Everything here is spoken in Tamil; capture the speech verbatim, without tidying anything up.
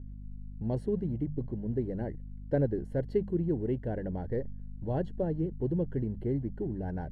மசூதி இடிப்புக்கு முந்தைய நாள் தனது சர்ச்சைக்குரிய உரை காரணமாக வாஜ்பாயே பொதுமக்களின் கேள்விக்கு உள்ளானார்.